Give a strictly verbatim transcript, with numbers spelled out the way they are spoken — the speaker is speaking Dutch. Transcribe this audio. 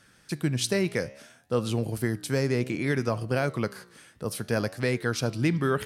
te kunnen steken. Dat is ongeveer twee weken eerder dan gebruikelijk. Dat vertellen kwekers uit Limburg